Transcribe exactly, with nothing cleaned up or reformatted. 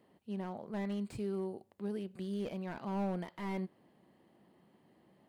you know, learning to really be in your own. And